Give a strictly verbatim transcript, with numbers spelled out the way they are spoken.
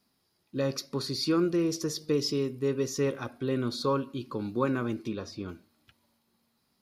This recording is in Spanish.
La exposición de esta especie debe ser a pleno sol y con buena ventilación.